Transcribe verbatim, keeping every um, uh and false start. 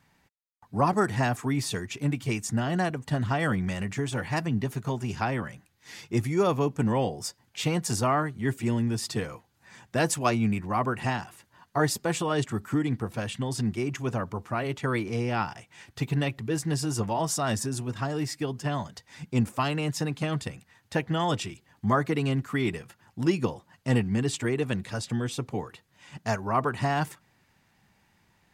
Robert Half research indicates nine out of ten hiring managers are having difficulty hiring. If you have open roles, chances are you're feeling this too. That's why you need Robert Half. Our specialized recruiting professionals engage with our proprietary A I to connect businesses of all sizes with highly skilled talent in finance and accounting, technology, marketing and creative, legal, and administrative and customer support. At Robert Half,